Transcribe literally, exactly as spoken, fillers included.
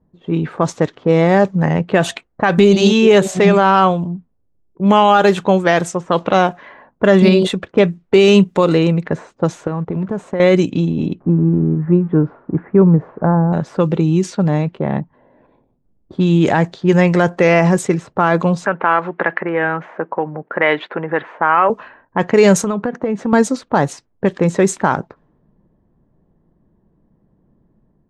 de foster care, né? Que eu acho que caberia, sei lá, um, uma hora de conversa só para para gente, porque é bem polêmica essa situação. Tem muita série e, e vídeos e filmes ah, sobre isso, né? Que é que aqui na Inglaterra, se eles pagam um centavo para a criança como crédito universal, a criança não pertence mais aos pais, pertence ao Estado.